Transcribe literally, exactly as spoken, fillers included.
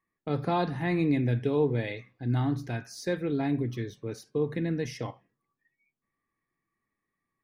A card hanging in the doorway announced that several languages were spoken in the shop.